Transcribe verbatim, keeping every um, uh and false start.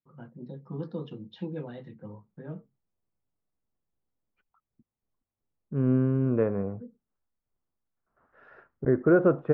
것 같은데 그것도 좀 챙겨봐야 될 것 같고요. 음 네네. 네 그래서 제